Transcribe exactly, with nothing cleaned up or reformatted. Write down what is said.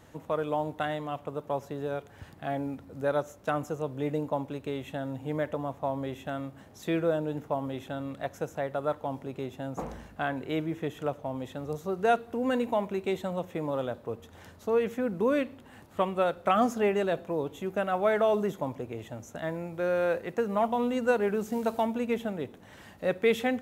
for a long time after the procedure, and there are chances of bleeding complication, hematoma formation, pseudoaneurysm formation, excess site other complications, and A V fistula formations. So, there are too many complications of femoral approach. So, if you do it from the transradial approach, you can avoid all these complications, and uh, it is not only the reducing the complication rate. A patient